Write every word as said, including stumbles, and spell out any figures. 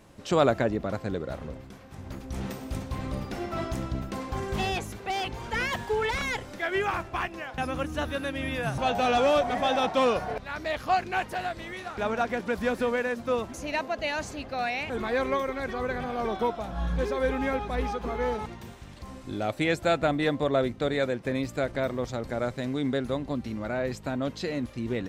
echó a la calle para celebrarlo. ¡Viva España! La mejor sensación de mi vida. Me ha faltado la voz, me ha faltado todo. La mejor noche de mi vida. La verdad que es precioso ver esto. Ha sido apoteósico, ¿eh? El mayor logro no es haber ganado la Eurocopa, es haber unido al país otra vez. La fiesta, también por la victoria del tenista Carlos Alcaraz en Wimbledon, continuará esta noche en Cibele.